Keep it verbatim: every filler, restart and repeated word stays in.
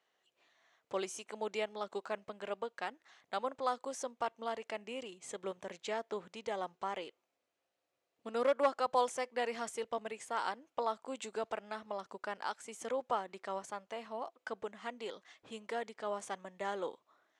Polisi kemudian melakukan penggerebekan, namun pelaku sempat melarikan diri sebelum terjatuh di dalam parit. Menurut Wakapolsek, dari hasil pemeriksaan, pelaku juga pernah melakukan aksi serupa di kawasan Teho, Kebun Handil, hingga di kawasan Mendalo.